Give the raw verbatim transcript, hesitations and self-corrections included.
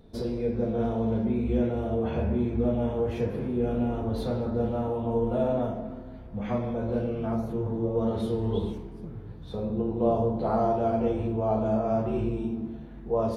سيدنا ونبينا وحبيبنا وشفيعنا وسندنا ومولانا محمدا عبده ورسوله صلى الله تعالى عليه وعلى آله وسلم